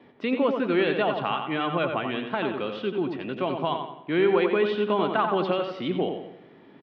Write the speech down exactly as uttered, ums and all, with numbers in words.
经过四个月的调查，运安会还原太鲁阁事故前的状况，由于违规施工的大货车熄火。